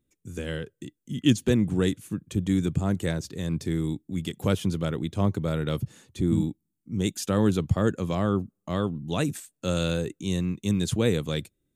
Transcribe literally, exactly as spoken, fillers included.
there, it's been great for, to do the podcast and to, we get questions about it. We talk about it of to make Star Wars a part of our, our life uh, in, in this way of like,